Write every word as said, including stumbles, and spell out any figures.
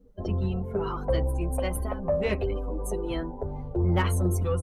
Strategien für Hochzeitsdienstleister wirklich funktionieren. Lass uns los.